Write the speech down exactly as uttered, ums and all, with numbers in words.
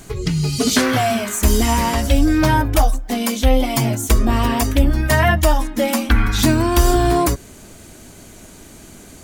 Je laisse la vie m'emporter, je laisse ma plume me porter.